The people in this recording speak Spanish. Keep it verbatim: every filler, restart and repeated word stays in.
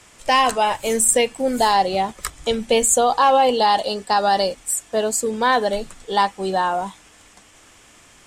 Estaba en secundaria, empezó a bailar en cabarets, pero su madre la cuidaba.